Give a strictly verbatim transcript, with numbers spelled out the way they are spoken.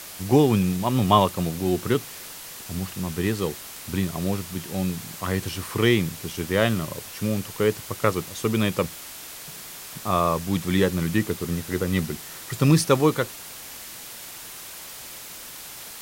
В голову, ну, мало кому в голову придет, а может он обрезал, блин, а может быть он, а это же фрейм, это же реально, а почему он только это показывает? Особенно это а, будет влиять на людей, которые никогда не были. Просто мы с тобой как